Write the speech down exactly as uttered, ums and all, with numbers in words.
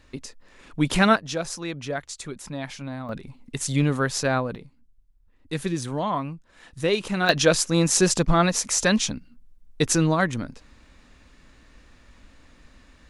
We cannot justly object to its nationality, its universality. If it is wrong, they cannot justly insist upon its extension, its enlargement.